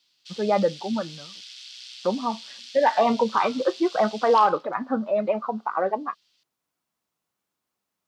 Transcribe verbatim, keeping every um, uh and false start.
cho gia đình của mình nữa, đúng hông? Tức là em cũng phải ít nhất em cũng phải lo được cho bản thân em để em không tạo ra gánh nặng.